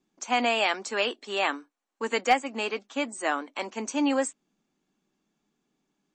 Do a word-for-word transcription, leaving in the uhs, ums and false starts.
ten A M to eight P M, with a designated kids zone and continuous